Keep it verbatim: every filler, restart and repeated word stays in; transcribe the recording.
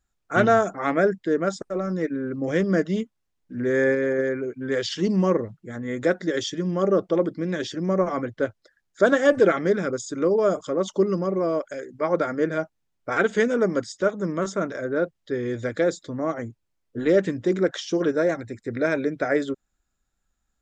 مم. انا عملت مثلا المهمه دي ل ل عشرين مره، يعني جات لي عشرين مره، طلبت مني عشرين مره وعملتها. فانا قادر اعملها، بس اللي هو خلاص كل مره بقعد اعملها. فعارف هنا لما تستخدم مثلا اداه ذكاء اصطناعي اللي هي تنتج لك الشغل ده، يعني تكتب لها اللي انت عايزه